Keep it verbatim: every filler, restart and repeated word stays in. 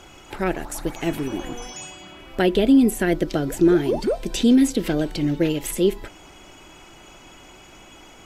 products with everyone. By getting inside the bug's mind, the team has developed an array of safe